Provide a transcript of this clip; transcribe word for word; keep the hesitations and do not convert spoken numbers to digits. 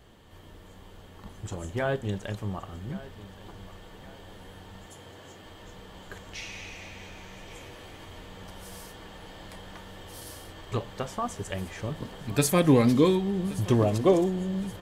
So, und hier halten wir jetzt einfach mal an. So, das war's jetzt eigentlich schon. Das war Durango. Durango.